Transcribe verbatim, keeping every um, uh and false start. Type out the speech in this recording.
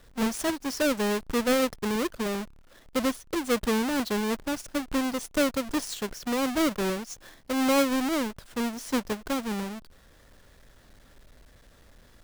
No self-disorder prevailed in Wicklow. It is easy to imagine what must have been the state of districts more barbarous and more remote from the seat of government.